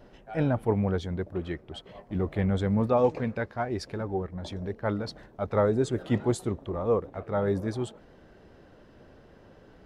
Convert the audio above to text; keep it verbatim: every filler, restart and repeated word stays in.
en la formulación de proyectos. Y lo que nos hemos dado cuenta acá es que la Gobernación de Caldas, a través de su equipo estructurador, a través de esos